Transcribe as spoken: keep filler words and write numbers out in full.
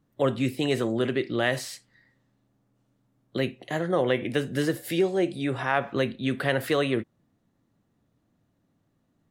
or do you think it's a little bit less? Like, I don't know, like, does, does it feel like you have, like, you kind of feel like you're